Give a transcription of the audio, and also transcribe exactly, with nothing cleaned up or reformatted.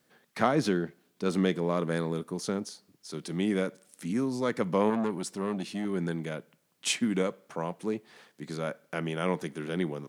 Kaiser doesn't make a lot of analytical sense. So to me, that feels like a bone that was thrown to Hugh and then got chewed up promptly, because I, I mean, I don't think there's anyone